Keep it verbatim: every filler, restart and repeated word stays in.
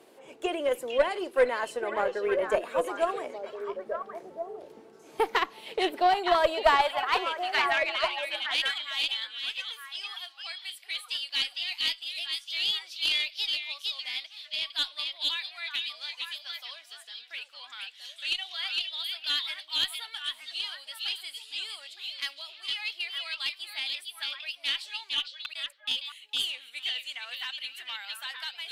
getting us ready for National Margarita Day. How's it going? It's going well, you guys, and I think you guys are going to have some fun tonight. Look at this view of Corpus Christi, you guys. They're at the Exchange here in the Coastal Bend. They have got local artwork. I mean, look, this is the solar system. Pretty cool, huh? But you know what? They've also got an awesome view. This place is huge, and what we are here for, like you said, is to celebrate National Margarita Day Eve, because, you know, it's happening tomorrow. So I've got my